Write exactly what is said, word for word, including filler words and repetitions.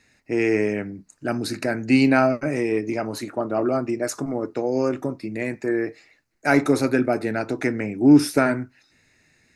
eh, la música andina, eh, digamos, y cuando hablo de andina es como de todo el continente, hay cosas del vallenato que me gustan,